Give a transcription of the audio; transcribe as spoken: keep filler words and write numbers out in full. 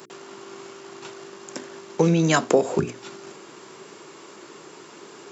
у меня похуй